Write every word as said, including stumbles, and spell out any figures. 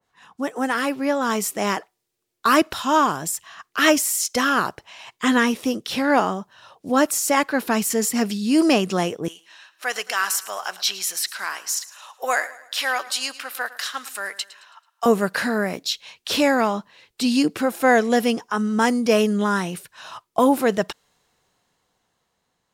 When, when I realize that, I pause, I stop, and I think, Carol, what sacrifices have you made lately for the gospel of Jesus Christ? Or, Carol, do you prefer comfort over courage? Carol, do you prefer living a mundane life over the